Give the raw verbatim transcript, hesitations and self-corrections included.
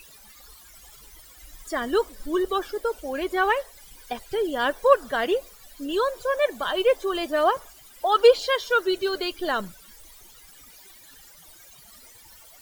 চালক ভুলবশত পড়ে যাওয়ায় একটা এয়ারপোর্ট গাড়ি নিয়ন্ত্রণের বাইরে চলে যাওয়ার অবিশ্বাস্য ভিডিও দেখলাম।